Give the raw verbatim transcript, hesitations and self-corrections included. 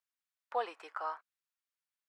Politika.